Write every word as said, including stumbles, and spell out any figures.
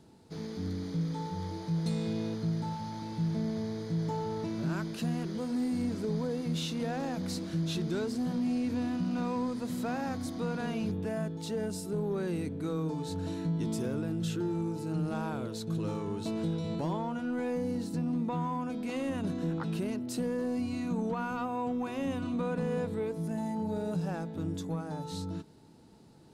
I can't believe the way she acts. She doesn't even know the facts. But ain't that just the way it goes? You're telling truths in liar's clothes. Born and raised and born again. I can't tell you why or when, but everything will happen twice.